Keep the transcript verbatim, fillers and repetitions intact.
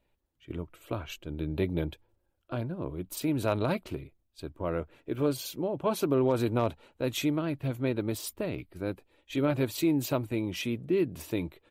She looked flushed and indignant. "I know, it seems unlikely," said Poirot. "It was more possible, was it not, that she might have made a mistake, that she might have seen something she did think